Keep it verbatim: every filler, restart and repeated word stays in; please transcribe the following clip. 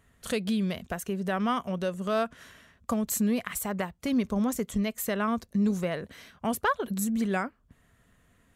entre guillemets, parce qu'évidemment, on devra continuer à s'adapter, mais pour moi, c'est une excellente nouvelle. On se parle du bilan.